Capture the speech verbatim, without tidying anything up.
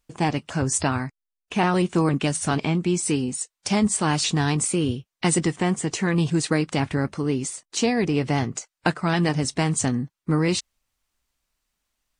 Pathetic co-star Callie Thorne guests on N B C's ten slash nine C as a defense attorney who's raped after a police charity event, a crime that has Benson, Marish